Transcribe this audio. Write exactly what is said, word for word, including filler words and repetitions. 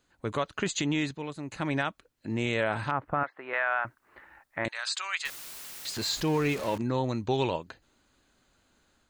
We've got Christian News Bulletin coming up near uh, half past the hour, and our story today is the story of Norman Borlaug.